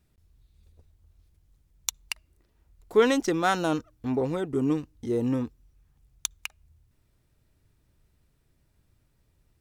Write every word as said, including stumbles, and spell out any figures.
Kor ne nkyɛmu anan, mbɔho eduonu yɛ enum.